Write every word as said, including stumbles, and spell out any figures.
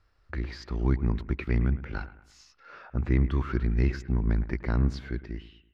kriegst ruhigen und bequemen Platz, an dem du für die nächsten Momente ganz für dich